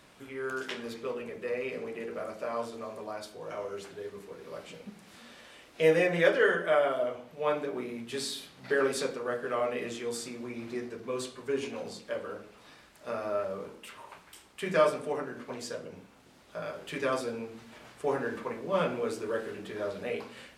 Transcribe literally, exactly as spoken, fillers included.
here in this building a day, and we did about a thousand on the last four hours the day before the election. And then the other uh, one that we just barely set the record on is, you'll see we did the most provisionals ever. Uh, two thousand four hundred twenty-seven. Uh, two thousand four hundred twenty-one was the record in two thousand eight.